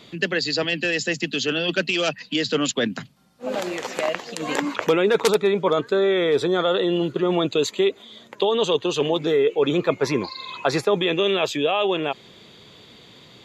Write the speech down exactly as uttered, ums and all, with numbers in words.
precisamente de esta institución educativa, y esto nos cuenta. Bueno, hay una cosa que es importante señalar en un primer momento, es que todos nosotros somos de origen campesino, así estamos viviendo en la ciudad o en la